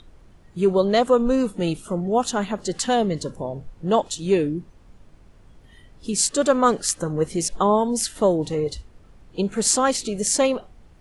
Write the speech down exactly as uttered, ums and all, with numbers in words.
You will never move me from what I have determined upon, not you." He stood amongst them with his arms folded, in precisely the same